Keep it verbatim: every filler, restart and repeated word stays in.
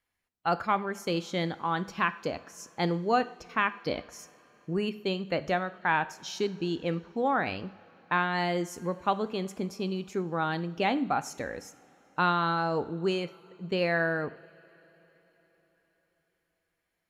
a conversation on tactics and what tactics we think that Democrats should be employing as Republicans continue to run gangbusters uh, with their